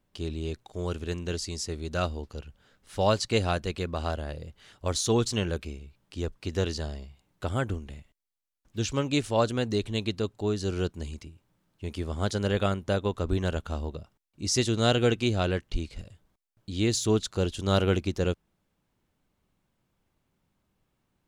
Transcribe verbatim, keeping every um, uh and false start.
کے لیے کنور وریندر سنگھ سے ودا ہو کر فوج کے احاطے کے باہر آئے اور سوچنے لگے کہ اب کدھر جائیں، کہاں ڈھونڈیں۔ دشمن کی فوج میں دیکھنے کی تو کوئی ضرورت نہیں تھی، کیونکہ وہاں چندرکانتا کو کبھی نہ رکھا ہوگا۔ اس سے چنار گڑھ کی حالت ٹھیک ہے، یہ سوچ کر چنار گڑھ کی طرف